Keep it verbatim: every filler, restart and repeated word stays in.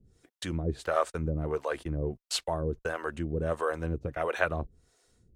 do my stuff, and then I would like, you know, spar with them or do whatever. And then it's like, I would head off